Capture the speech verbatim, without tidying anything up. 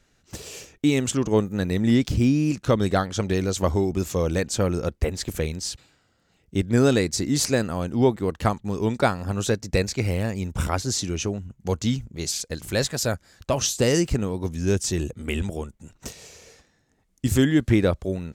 E M-slutrunden er nemlig ikke helt kommet i gang, som det ellers var håbet for landsholdet og danske fans. Et nederlag til Island og en uafgjort kamp mod Ungarn har nu sat de danske herrer i en presset situation, hvor de, hvis alt flasker sig, dog stadig kan nå at gå videre til mellemrunden. Ifølge Peter Brun